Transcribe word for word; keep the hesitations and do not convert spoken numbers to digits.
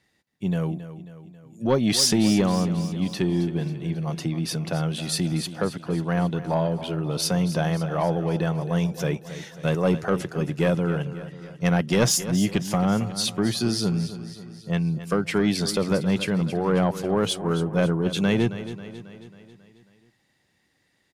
you know, what you see on YouTube and even on T V sometimes, you see these perfectly rounded logs are the same diameter all the way down the length. They they lay perfectly together, and and I guess you could find spruces and and fir trees and stuff of that nature in the boreal forest where that originated.